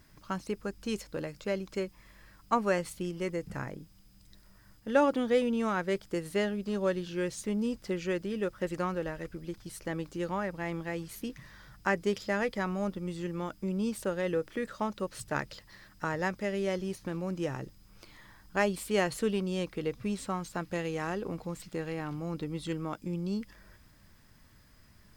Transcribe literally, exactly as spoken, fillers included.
Principaux titres de l'actualité, en voici les détails. Lors d'une réunion avec des érudits religieux sunnites jeudi, le président de la République islamique d'Iran, Ebrahim Raïssi, a déclaré qu'un monde musulman uni serait le plus grand obstacle à l'impérialisme mondial. Raïssi a souligné que les puissances impériales ont considéré un monde musulman uni